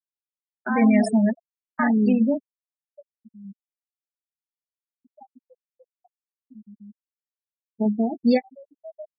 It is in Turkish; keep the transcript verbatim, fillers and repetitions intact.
deniyor sanırım. Hmm. İlginç. Hı hı. Ya,